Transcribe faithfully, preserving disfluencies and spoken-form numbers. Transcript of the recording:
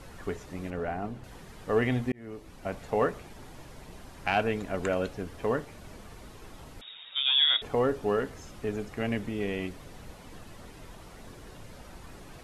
twisting it around. Or we're going to do a torque, adding a relative torque. Torque works is it's going to be a